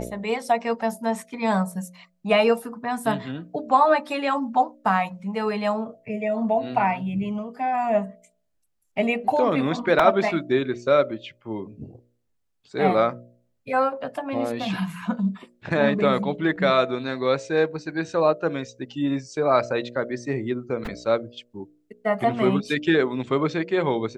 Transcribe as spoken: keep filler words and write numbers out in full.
perceber, só que eu penso nas crianças. E aí eu fico pensando, Uhum. o bom é que ele é um bom pai, entendeu? Ele é um, ele é um bom pai. Uhum. Ele nunca. Ele Então, eu cumpre não com os esperava isso papéis. dele, sabe? Tipo, sei É, lá. eu, eu também não Mas, esperava É, um então, é beijo. complicado. O negócio é você ver seu lado também. Você tem que, sei lá, sair de cabeça erguida também, sabe? Tipo, que não foi você Exatamente. que, não foi você que errou. Você